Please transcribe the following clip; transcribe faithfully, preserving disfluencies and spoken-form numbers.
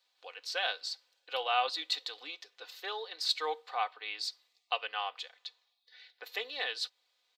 what it says. It allows you to delete the fill and stroke properties of an object. The thing is,